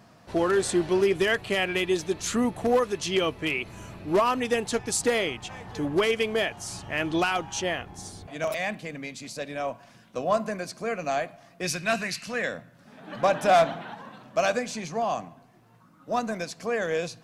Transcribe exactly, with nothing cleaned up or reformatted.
Supporters who believe their candidate is the true core of the G O P. Romney then took the stage to waving mitts and loud chants. You know, Ann came to me and she said, you know, the one thing that's clear tonight is that nothing's clear. But, uh, but I think she's wrong. One thing that's clear is